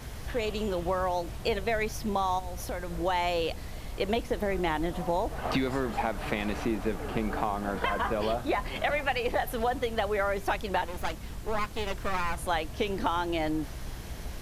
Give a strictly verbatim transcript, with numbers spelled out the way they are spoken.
creating the world in a very small sort of way. It makes it very manageable. Do you ever have fantasies of King Kong or Godzilla? Yeah, everybody, that's the one thing that we're always talking about is like walking across like King Kong and